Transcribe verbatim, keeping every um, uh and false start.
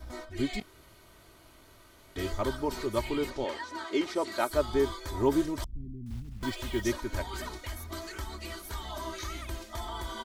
British Bharatvarsha দখলের পর এই সব ডাকাতদের রবিন হুড দৃষ্টিতে দেখতে থাকে।